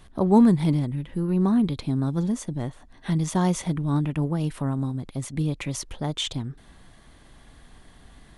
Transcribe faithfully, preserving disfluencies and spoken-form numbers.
A woman had entered who reminded him of Elizabeth, and his eyes had wandered away for a moment as Beatrice pledged him.